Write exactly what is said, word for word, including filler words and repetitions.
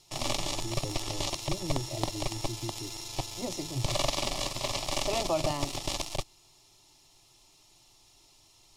Yo sí. Eso es lo importante.